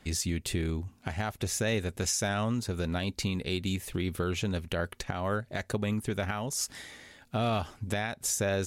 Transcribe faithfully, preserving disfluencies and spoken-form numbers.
is U two. I have to say that the sounds of the nineteen eighty-three version of Dark Tower echoing through the house, uh, that says